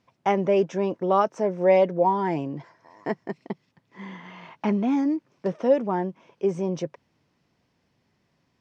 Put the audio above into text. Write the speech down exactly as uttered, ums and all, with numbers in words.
and they drink lots of red wine. And then the third one is in Japan.